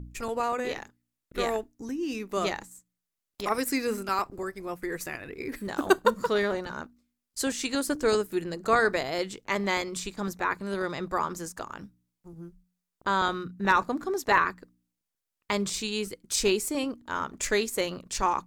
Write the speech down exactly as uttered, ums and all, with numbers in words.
about it. Yeah. Girl, yeah. leave. Yes. yes. Obviously, this is not working well for your sanity. No, clearly not. So she goes to throw the food in the garbage, and then she comes back into the room, and Brahms is gone. Mm-hmm. Um, Malcolm comes back, and she's chasing, um, tracing chalk